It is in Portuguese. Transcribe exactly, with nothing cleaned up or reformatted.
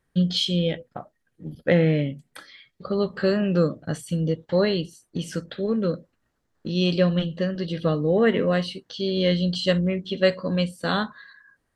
A gente é, colocando assim depois isso tudo e ele aumentando de valor, eu acho que a gente já meio que vai começar